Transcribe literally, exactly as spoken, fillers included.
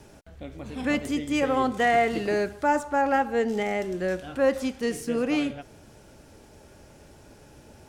Petite hirondelle, passe par la venelle, petite souris.